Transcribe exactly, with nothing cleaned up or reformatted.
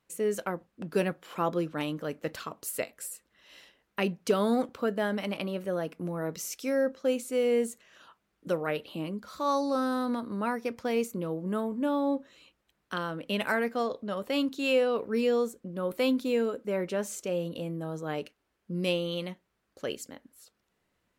are going to probably rank like the top six. I don't put them in any of the like more obscure places, the right-hand column, marketplace, no, no, no. Um, in article, no thank you. Reels, no thank you. They're just staying in those like main placements.